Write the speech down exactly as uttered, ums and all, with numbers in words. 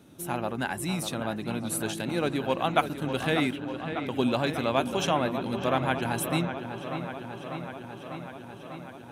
سروران عزیز، شنوندگان دوست داشتنی رادیو قرآن، وقتتون بخیر. به قله های تلاوت خوش آمدید. امیدوارم هر جا هستین